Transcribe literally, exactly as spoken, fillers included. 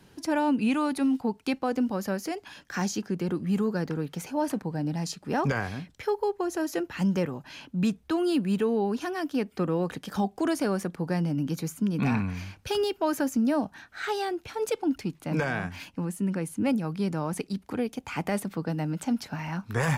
처럼 위로 좀 곱게 뻗은 버섯은 가시 그대로 위로 가도록 이렇게 세워서 보관을 하시고요. 네. 표고버섯은 반대로 밑동이 위로 향하도록 그렇게 거꾸로 세워서 보관하는 게 좋습니다. 음. 팽이버섯은요. 하얀 편지 봉투 있잖아요. 네. 못 쓰는 거 있으면 여기에 넣어서 입구를 이렇게 닫아서 보관하면 참 좋아요. 네.